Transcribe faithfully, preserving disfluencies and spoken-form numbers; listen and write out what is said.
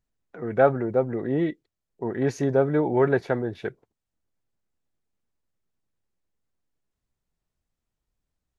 و دبليو دبليو اي و اي سي دبليو وورلد تشامبيونشيب.